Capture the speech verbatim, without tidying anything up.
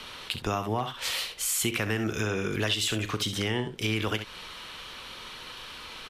qu'il peut avoir, c'est quand même euh, la gestion du quotidien et le